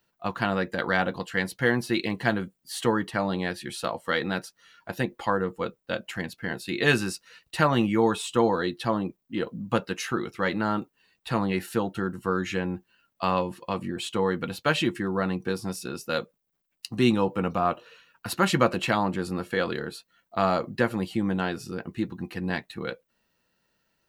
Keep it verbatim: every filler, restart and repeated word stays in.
of kind of like that radical transparency and kind of storytelling as yourself, right? And that's, I think, part of what that transparency is, is telling your story, telling, you know, but the truth, right? Not telling a filtered version of of your story, but especially if you're running businesses, that being open about, especially about the challenges and the failures, uh, definitely humanizes it and people can connect to it.